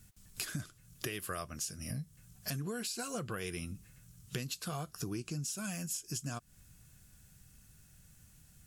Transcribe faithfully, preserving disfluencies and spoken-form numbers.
Dave Robinson here. And we're celebrating Bench Talk, The Week in Science is now